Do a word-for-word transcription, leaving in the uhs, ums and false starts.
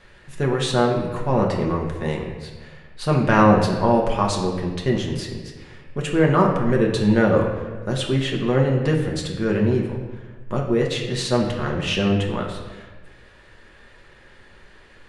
If there were some equality among things, some balance in all possible contingencies, which we are not permitted to know, lest we should learn indifference to good and evil, but which is sometimes shown to us,